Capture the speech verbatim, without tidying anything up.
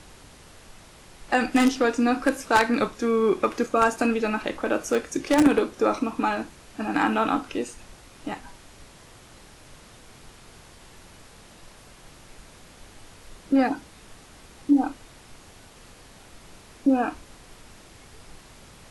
Ähm, nein, ich wollte noch kurz fragen, ob du, ob du vorhast, dann wieder nach Ecuador zurückzukehren oder ob du auch nochmal an einen anderen Ort gehst. Ja. Ja, ja, ja.